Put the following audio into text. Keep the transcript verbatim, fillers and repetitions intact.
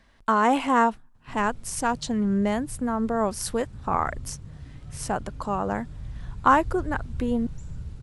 I have had such an immense number of sweethearts, said the caller. I could not be